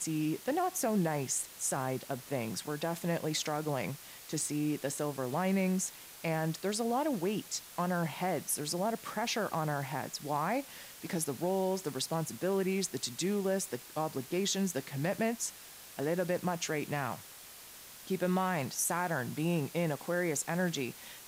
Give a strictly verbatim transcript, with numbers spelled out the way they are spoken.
see the not so nice side of things. We're definitely struggling to see the silver linings, and there's a lot of weight on our heads. There's a lot of pressure on our heads. Why? Because the roles, the responsibilities, the to-do list, the obligations, the commitments, a little bit much right now. Keep in mind, Saturn being in Aquarius energy,